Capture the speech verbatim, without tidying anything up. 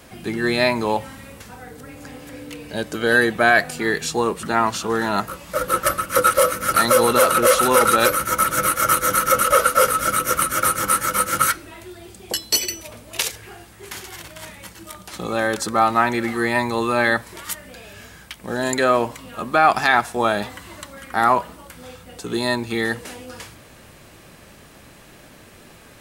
degree angle. At the very back here it slopes down, so we're going to angle it up just a little bit. So there, it's about ninety degree angle there. We're going to go about halfway out to the end here.